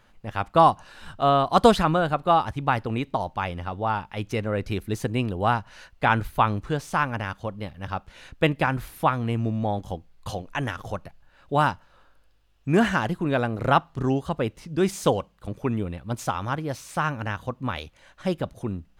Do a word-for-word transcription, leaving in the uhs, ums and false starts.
นะครับก็เอ่อ Otto Scharmer ครับก็อธิบายตรงนี้ต่อไปนะครับว่าไอ้ generative listening หรือว่าการฟังเพื่อสร้างอนาคตเนี่ยนะครับเป็นการฟังในมุมมองของของอนาคตอะว่าเนื้อหาที่คุณกำลังรับรู้เข้าไปด้วยโสตของคุณอยู่เนี่ยมันสามารถที่จะสร้างอนาคตใหม่ให้กับคุณ